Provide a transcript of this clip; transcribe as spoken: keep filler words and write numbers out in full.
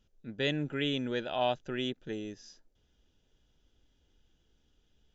Bin green with R three, please.